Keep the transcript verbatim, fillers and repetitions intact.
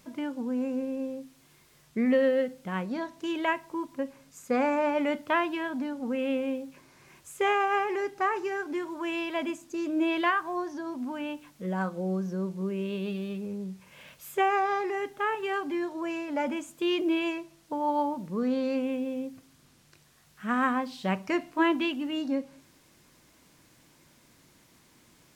Rouet. Le tailleur qui la coupe, c'est le tailleur du Rouet. C'est le tailleur du Rouet, la destinée, la rose au bouet, la rose au bouet. C'est le tailleur du Rouet, la destinée au bouet. À chaque point d'aiguille,